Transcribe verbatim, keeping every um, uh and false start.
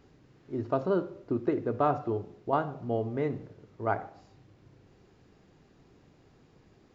it's faster to take the bus to One Moulmein Rise